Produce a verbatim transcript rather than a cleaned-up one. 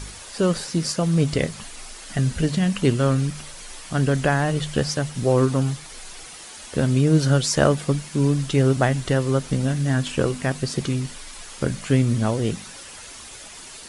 So she submitted, and presently learned, under dire stress of boredom, to amuse herself a good deal by developing a natural capacity for dreaming awake.